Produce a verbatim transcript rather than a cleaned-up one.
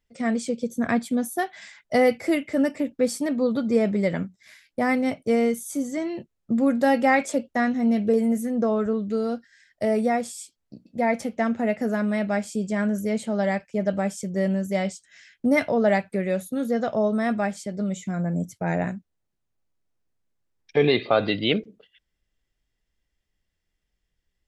kendi şirketini açması e, kırkını kırk beşini buldu diyebilirim. Yani e, sizin burada gerçekten hani belinizin doğrulduğu e, yaş, gerçekten para kazanmaya başlayacağınız yaş olarak ya da başladığınız yaş ne olarak görüyorsunuz ya da olmaya başladı mı şu andan itibaren? Şöyle ifade edeyim.